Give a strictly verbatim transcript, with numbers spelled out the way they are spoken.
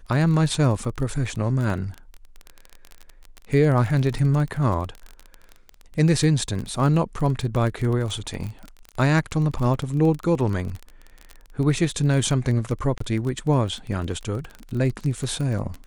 I am myself a professional man." Here I handed him my card. In this instance I am not prompted by curiosity. I act on the part of Lord Godalming, who wishes to know something of the property which was, he understood, lately for sale.